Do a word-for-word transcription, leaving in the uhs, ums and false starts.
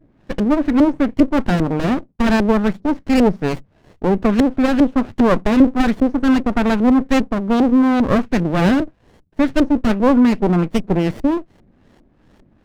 δεν ξεκίνησε τίποτα άλλο παρά διαδοχής κίνησης. Το δύο χιλιάδες οκτώ, πέρυσι που αρχίσατε να καταλαβαίνετε τον κόσμο ως παιδιά, ξέσπασε η παγκόσμια οικονομική κρίση